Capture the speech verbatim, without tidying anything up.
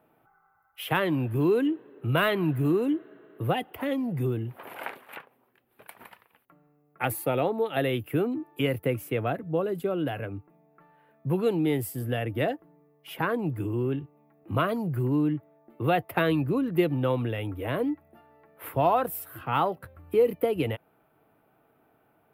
شنگول، منگول va tangul. Assalomu alaykum ertaksevar bolajonlarim. Bugun men sizlarga shangul, mangul va tangul deb nomlangan fors xalq ertagini